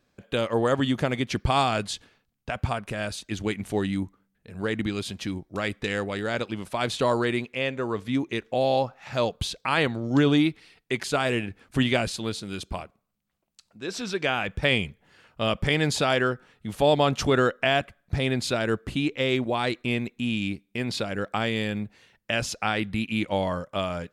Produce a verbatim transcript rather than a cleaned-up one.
uh, or wherever you kind of get your pods, that podcast is waiting for you and ready to be listened to right there. While you're at it, leave a five-star rating and a review. It all helps. I am really excited for you guys to listen to this pod. This is a guy, Payne, uh, Payne Insider. You can follow him on Twitter at Payne Insider, P A Y N E Insider, I N S I D E R. Uh,